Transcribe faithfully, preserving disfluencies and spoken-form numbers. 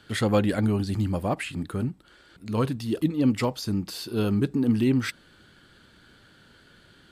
weil die Angehörigen sich nicht mal verabschieden können. Leute, die in ihrem Job sind, äh, mitten im Leben